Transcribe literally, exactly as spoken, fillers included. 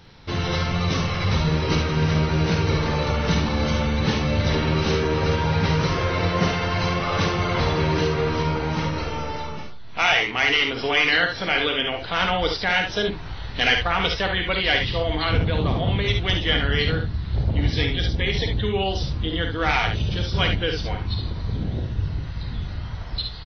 Hi, my name is Lane Erickson. I live in O'Connell, Wisconsin, and I promised everybody I'd show them how to build a homemade wind generator using just basic tools in your garage, just like this one.